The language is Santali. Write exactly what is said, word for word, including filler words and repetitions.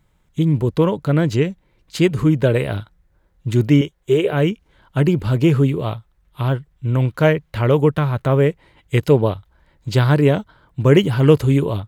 ᱤᱧ ᱵᱚᱛᱚᱨᱚᱜ ᱠᱟᱱᱟ ᱡᱮ ᱪᱮᱫ ᱦᱩᱭ ᱫᱟᱲᱮᱭᱟᱜᱼᱟ ᱡᱩᱫᱤ ᱮ ᱟᱭ ᱟᱹᱰᱤ ᱵᱷᱟᱜᱮ ᱦᱩᱭᱩᱜᱼᱟ ᱟᱨ ᱱᱚᱝᱠᱟᱭ ᱴᱷᱟᱲᱚᱜᱚᱴᱟ ᱦᱟᱛᱟᱣᱮ ᱮᱛᱚᱦᱚᱵᱟ ᱡᱟᱦᱟ ᱨᱮᱭᱟᱜ ᱵᱟᱹᱲᱤᱡ ᱦᱟᱞᱚᱛ ᱦᱩᱭᱩᱜᱼᱟ ᱾